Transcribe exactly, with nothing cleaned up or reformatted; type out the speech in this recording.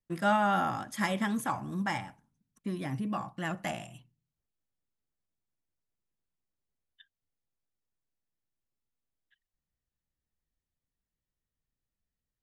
ก็ใช้ทั้งสองแบบคืออย่างที่บอกแล้วแต่